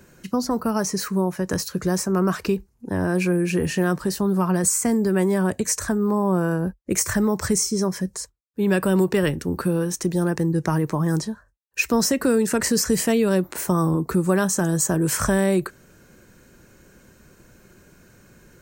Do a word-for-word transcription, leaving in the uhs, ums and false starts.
Je pense encore assez souvent en fait à ce truc-là, ça m'a marqué. Euh, je, j'ai, j'ai l'impression de voir la scène de manière extrêmement, euh, extrêmement précise en fait. Il m'a quand même opéré, donc euh, c'était bien la peine de parler pour rien dire. Je pensais qu'une fois que ce serait fait, il y aurait, enfin, que voilà, ça, ça le ferait et que